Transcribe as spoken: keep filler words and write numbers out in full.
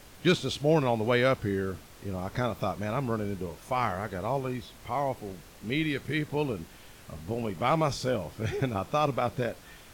just this morning on the way up here, you know, I kind of thought, man, I'm running into a fire. I got all these powerful media people and I'm only by myself. And I thought about that